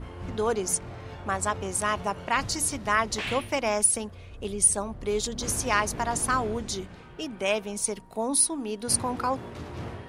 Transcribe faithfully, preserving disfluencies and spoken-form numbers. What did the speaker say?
Mas apesar da praticidade que oferecem, eles são prejudiciais para a saúde e devem ser consumidos com cautela.